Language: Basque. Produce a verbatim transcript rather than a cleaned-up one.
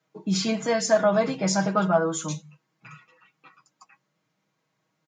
Isiltze ezer hoberik esateko ez baduzu.